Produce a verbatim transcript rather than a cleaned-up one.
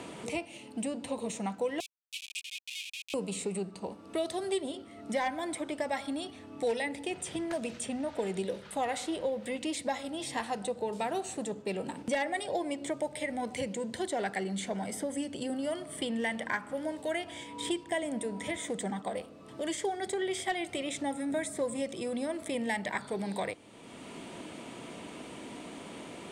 যুদ্ধ ঘোষণা করল বিশ্বযুদ্ধ। প্রথম দিনই জার্মান ঝটিকা বাহিনী পোল্যান্ডকে ছিন্ন বিচ্ছিন্ন করে দিল। ফরাসি ও ব্রিটিশ বাহিনী সাহায্য করবারও সুযোগ পেল না। জার্মানি ও মিত্রপক্ষের মধ্যে যুদ্ধ চলাকালীন সময় সোভিয়েত ইউনিয়ন ফিনল্যান্ড আক্রমণ করে শীতকালীন যুদ্ধের সূচনা করে। উনিশশো উনচল্লিশ সালের তিরিশ নভেম্বর সোভিয়েত ইউনিয়ন ফিনল্যান্ড আক্রমণ করে।